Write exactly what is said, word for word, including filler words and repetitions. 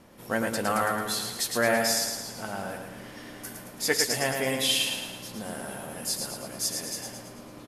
Remington Arms, Express, uh, six and a half inch, no, that's not what it says.